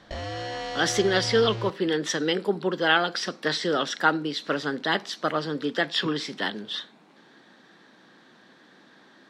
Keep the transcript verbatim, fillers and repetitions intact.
L'assignació del cofinançament comportarà l'acceptació dels canvis presentats per les entitats sol·licitants.